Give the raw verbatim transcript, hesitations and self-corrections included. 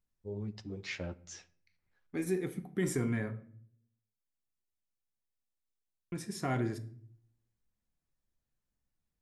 Muito, muito chato. Mas eu fico pensando, né? Necessários.